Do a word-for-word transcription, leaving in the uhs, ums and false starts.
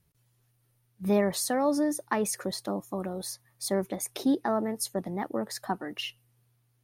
There Searles's ice crystal photos served as key elements for the network's coverage.